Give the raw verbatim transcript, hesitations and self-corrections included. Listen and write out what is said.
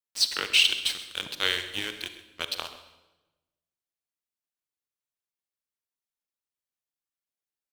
stretched it to an entire unit matter.